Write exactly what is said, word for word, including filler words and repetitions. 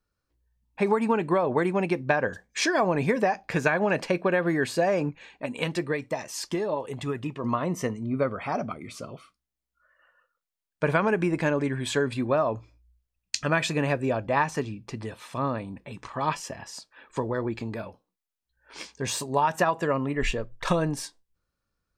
Hey, where do you want to grow? Where do you want to get better? Sure, I want to hear that because I want to take whatever you're saying and integrate that skill into a deeper mindset than you've ever had about yourself. But if I'm going to be the kind of leader who serves you well, I'm actually going to have the audacity to define a process for where we can go. There's lots out there on leadership, tons.